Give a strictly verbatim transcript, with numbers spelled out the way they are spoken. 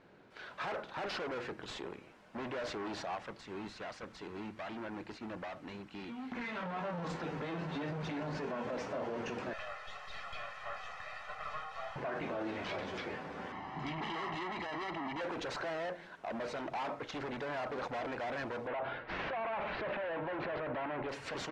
हर हर शोबे फिक्र से हुई, मीडिया से हुई, सहाफत से हुई, सियासत से हुई, पार्लियामेंट में किसी ने बात नहीं की। हमारा मुस्तकबिल जिन चीजों से वाबस्ता हो चुका है, पार्टीबाजी नहीं कर चुके हैं। लोग ये भी कह रहे हैं कि मीडिया को चस्का है, मसलन आप चीफ एडिटर हैं, आप एक अखबार निकाल रहे हैं बहुत बड़ा, सारा सफे अव्वल सियासतदानों के